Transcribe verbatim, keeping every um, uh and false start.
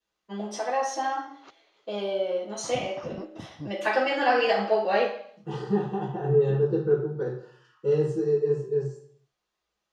mucha grasa, eh, no sé, me está cambiando la vida un poco ahí. Mira, no te preocupes. Es, es, es